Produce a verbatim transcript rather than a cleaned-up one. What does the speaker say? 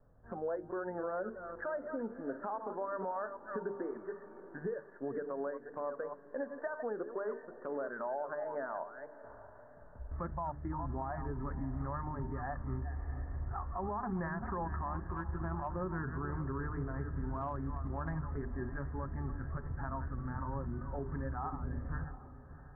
Some leg burning runs. Try skiing from the top of R M R to the beach. This will get the legs pumping, and it's definitely the place to let it all hang out. Football field wide is what you normally get, and a lot of natural contour to them, although they're groomed really nice and well each morning if you're just looking to put the pedal to the metal and open it up.